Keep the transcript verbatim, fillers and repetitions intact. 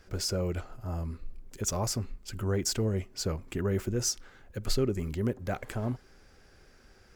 episode. Um, it's awesome. It's a great story. So get ready for this episode of the engearment dot com